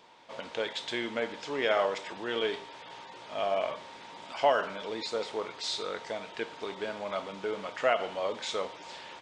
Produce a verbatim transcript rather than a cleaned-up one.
and it takes two, maybe three hours to really uh, harden. At least that's what it's uh, kind of typically been when I've been doing my travel mugs. So